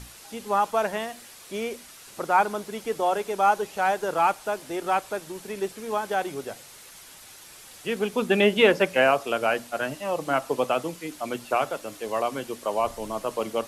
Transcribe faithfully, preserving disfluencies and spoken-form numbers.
चित वहां पर हैं कि प्रधानमंत्री के दौरे के बाद शायद रात तक, देर रात तक दूसरी लिस्ट भी वहां जारी हो जाए। जी बिल्कुल दिनेश जी, ऐसे कयास लगाए जा रहे हैं और मैं आपको बता दूं कि अमित शाह का दंतेवाड़ा में जो प्रवास होना था, परिवर्तन